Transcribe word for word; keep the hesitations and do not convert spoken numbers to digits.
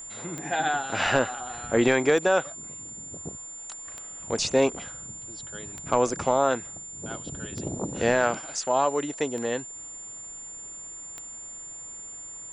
Are you doing good though? What you think? This is crazy. How was the climb? That was crazy. Yeah. Swab, what are you thinking, man?